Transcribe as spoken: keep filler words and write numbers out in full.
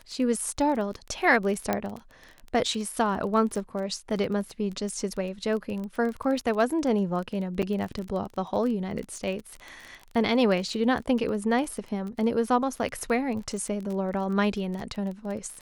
She was startled, terribly startled, but she saw at once, of course, that it must be just his way of joking, for of course there wasn't any volcano big enough to blow up the whole United States. And anyway, she did not think it was nice of him, and it was almost like swearing to say the Lord Almighty in that tone of voice.